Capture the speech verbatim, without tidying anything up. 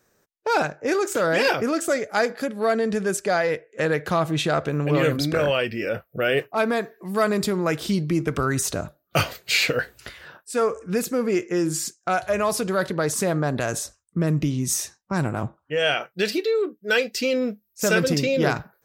Ah, he looks all right. Yeah. He looks like I could run into this guy at a coffee shop in Williamsburg. You have no idea, right? I meant run into him like he'd be the barista. Oh, sure. So this movie is, uh, and also directed by Sam Mendes. Mendes. I don't know. Yeah. Did he do nineteen seventeen? Yeah.